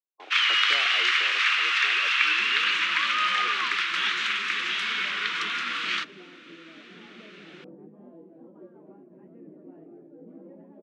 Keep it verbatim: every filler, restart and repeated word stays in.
فاكرة أو تعرف حاجة اسمها الأبيول؟